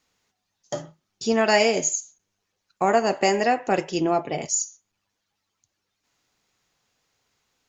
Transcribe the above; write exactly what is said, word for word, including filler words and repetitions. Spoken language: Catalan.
Quina hora és? Hora d'aprendre per qui no ha après.